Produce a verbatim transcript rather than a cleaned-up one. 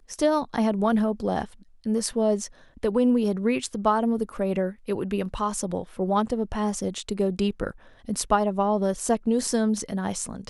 Still, I had one hope left, and this was that when we had reached the bottom of the crater, it would be impossible, for want of a passage, to go deeper, in spite of all the Saknussums in Iceland.